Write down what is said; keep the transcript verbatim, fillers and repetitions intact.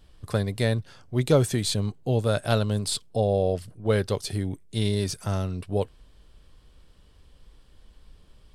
McLean again. We go through some other elements of where Doctor Who is and what